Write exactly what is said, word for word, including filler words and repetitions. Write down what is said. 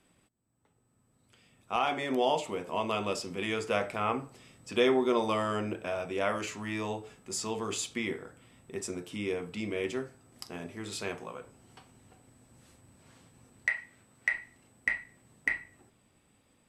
Hi, I'm Ian Walsh with online lesson videos dot com. Today we're going to learn uh, the Irish reel, the Silver Spear. It's in the key of D major, and here's a sample of it.